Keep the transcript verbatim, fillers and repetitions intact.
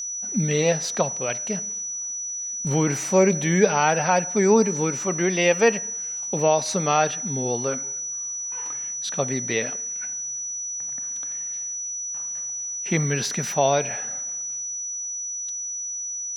med skaperverket. Hvorfor du er her på jord, hvorfor du lever, og hva som er målet. Skal vi be. Himmelske Far,